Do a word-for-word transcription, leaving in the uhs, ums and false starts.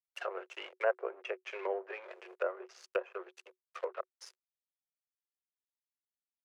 technology, metal injection molding, and in various specialty products.